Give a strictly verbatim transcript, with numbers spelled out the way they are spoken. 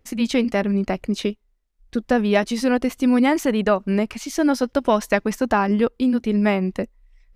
si dice in termini tecnici. Tuttavia ci sono testimonianze di donne che si sono sottoposte a questo taglio inutilmente.